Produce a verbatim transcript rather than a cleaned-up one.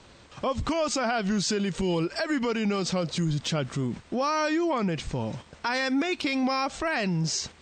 Of course I have, you silly fool. Everybody knows how to use a chat room. Why are you on it for? I am making more friends.